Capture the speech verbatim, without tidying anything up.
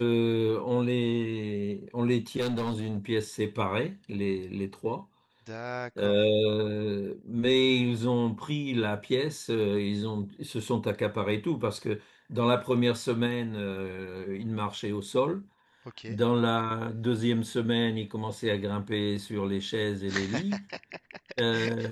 euh, on les, on les tient dans une pièce séparée, les, les trois. D'accord. Euh, mais ils ont pris la pièce, euh, ils ont, ils se sont accaparés tout parce que dans la première semaine, euh, ils marchaient au sol. Ok. Dans la deuxième semaine, ils commençaient à grimper sur les chaises et les lits. Euh,